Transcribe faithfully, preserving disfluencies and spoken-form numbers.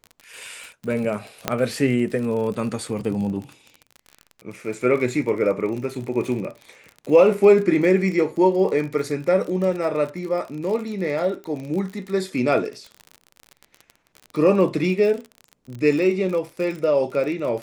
Venga, a ver si tengo tanta suerte como tú. Uf, espero que sí, porque la pregunta es un poco chunga. ¿Cuál fue el primer videojuego en presentar una narrativa no lineal con múltiples finales? ¿Chrono Trigger, The Legend of Zelda Ocarina of